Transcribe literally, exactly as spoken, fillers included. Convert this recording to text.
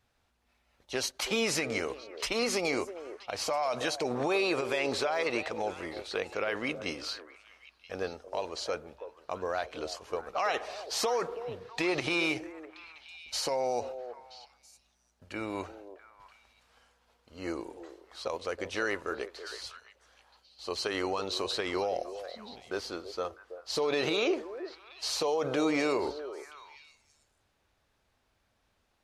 Just teasing you, teasing you. I saw just a wave of anxiety come over you, saying, could I read these? And then all of a sudden, a miraculous fulfillment. All right, so did he, so do you. Sounds like a jury verdict. So say you one, so say you all. This is, uh, so did he, so do you.